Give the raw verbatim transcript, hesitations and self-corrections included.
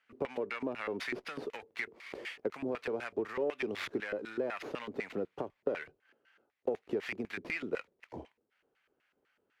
på mardrömmar här om sistens, och jag kommer ihåg att jag var här på radion och så skulle jag läsa någonting från ett papper och jag fick inte till det.